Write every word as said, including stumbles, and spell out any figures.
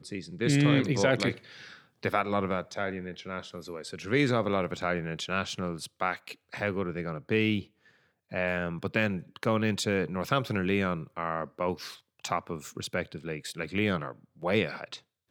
season this mm, time. Exactly. But like, they've had a lot of Italian internationals away. So Treviso have a lot of Italian internationals back. How good are they going to be? Um, but then going into Northampton or Lyon are both top of respective leagues. Like Lyon are way ahead.